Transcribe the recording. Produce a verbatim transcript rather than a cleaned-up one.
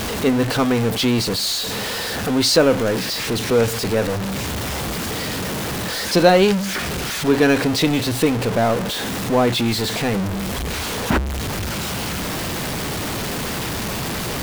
in the coming of Jesus, and we celebrate his birth together. Today, we're going to continue to think about why Jesus came.